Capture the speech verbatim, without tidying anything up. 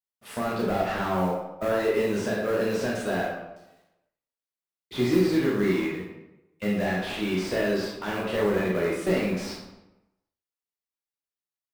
front about how, uh, in, the sen or in the sense that she's easy to read in that she says, I don't care what anybody thinks,